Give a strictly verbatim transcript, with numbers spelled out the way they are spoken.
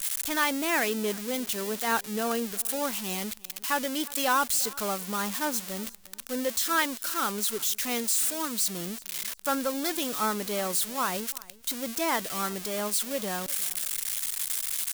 Can I marry midwinter without knowing beforehand how to meet the obstacle of my husband when the time comes which transforms me from the living Armadale's wife to the dead Armadale's widow?